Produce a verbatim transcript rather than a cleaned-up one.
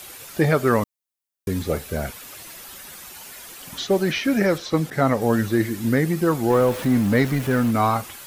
They have their own things like that. So they should have some kind of organization. Maybe they're royalty, maybe they're not.